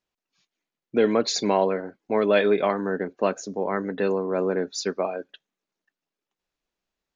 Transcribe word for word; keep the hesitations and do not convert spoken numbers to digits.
Their much smaller, more lightly armoured and flexible armadillo relatives survived.